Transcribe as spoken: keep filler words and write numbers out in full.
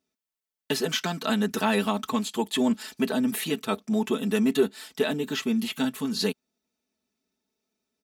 Es entstand eine Dreiradkonstruktion mit einem Viertaktmotor in der Mitte, der eine Geschwindigkeit von sechs